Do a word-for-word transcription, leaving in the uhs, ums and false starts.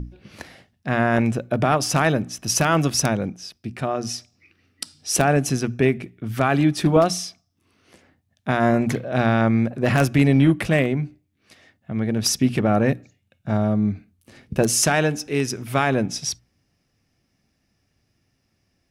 and about silence, the sounds of silence, because silence is a big value to us. And um, there has been a new claim, and we're going to speak about it, um, that silence is violence.